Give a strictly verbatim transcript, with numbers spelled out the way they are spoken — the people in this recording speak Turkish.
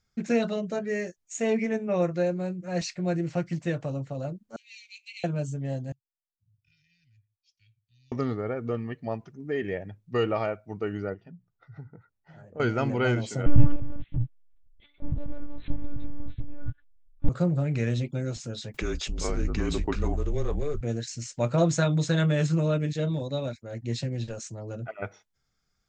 Fakülte yapalım tabii. Sevgilin de orada, hemen aşkım hadi bir fakülte yapalım falan. Gelmezdim yani. Olduğun üzere dönmek mantıklı değil yani. Böyle hayat burada güzelken. O Aynen yüzden öyle. Ben burayı olsam düşünüyorum. bakalım kanka, gelecek ne gösterecek ya. İkimizin de Aynen öyle gelecek bakalım. planları var ama belirsiz. Bakalım sen bu sene mezun olabilecek mi? O da var. Belki geçemeyeceğiz sınavları. Evet.